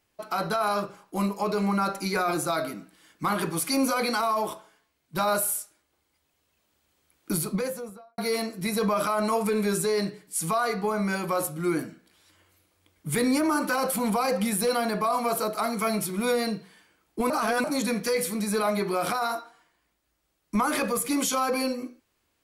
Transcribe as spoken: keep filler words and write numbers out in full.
Adar und oder Monat Iyar sagen. Manche Poskim sagen auch, dass besser sagen, diese Bracha nur wenn wir sehen zwei Bäume, was blühen. Wenn jemand hat von weit gesehen einen Baum, was hat angefangen zu blühen und er hört nicht den Text von dieser langen Bracha, manche Poskim schreiben,